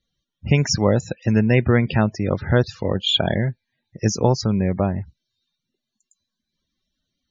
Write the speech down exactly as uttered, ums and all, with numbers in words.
Hinksworth, in the neighbouring county of Hertfordshire, is also nearby.